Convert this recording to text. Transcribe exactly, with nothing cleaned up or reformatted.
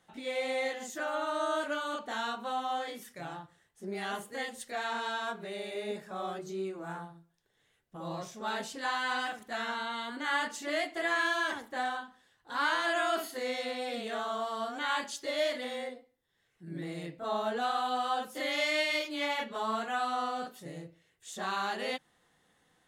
Pierwszorota wojska z miasteczka wychodziła. Poszła szlachta na trzy trachta, a Rosyjo na cztery. My Polacy nieborocy w szary